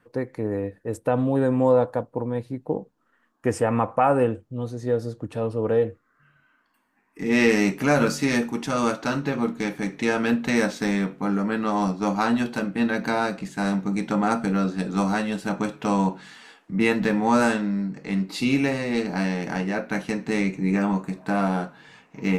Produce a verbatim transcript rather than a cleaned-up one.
que está muy de moda acá por México, que se llama pádel. No sé si has escuchado sobre él. Eh, claro, sí, he escuchado bastante porque efectivamente hace por lo menos dos años también acá, quizás un poquito más, pero hace dos años se ha puesto bien de moda en, en Chile. Eh, hay harta gente, digamos, que está